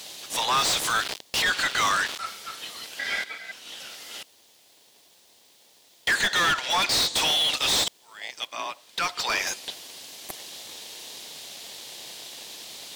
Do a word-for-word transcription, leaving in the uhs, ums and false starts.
Philosopher Kierkegaard. Kierkegaard once told a story about Duckland.